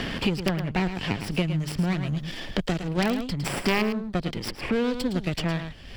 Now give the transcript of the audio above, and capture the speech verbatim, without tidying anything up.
He is going about the house again this morning, but that white and still that it is cruel to look at her.